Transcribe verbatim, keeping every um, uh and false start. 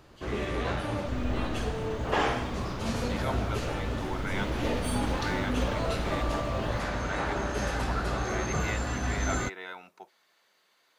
Diciamo che al momento vorrei anche vorrei anche avere dei clienti per avere un po'